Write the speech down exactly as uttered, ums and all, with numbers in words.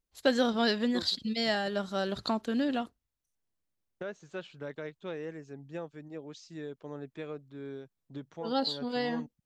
C'est-à-dire v- venir Donc, filmer euh, leur, euh, leur contenu, là. ouais, c'est ça, je suis d'accord avec toi. Et elles, elles aiment bien venir aussi euh, pendant les périodes de, de pointe quand il y Rush, a tout le ouais. monde.